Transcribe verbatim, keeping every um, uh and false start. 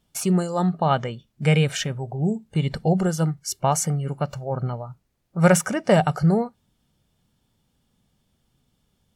симой лампадой, горевшей в углу перед образом Спаса Нерукотворного. В раскрытое окно